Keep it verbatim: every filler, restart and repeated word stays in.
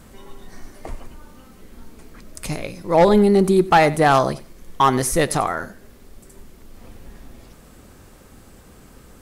Okay, Rolling in the Deep by Adele on the sitar.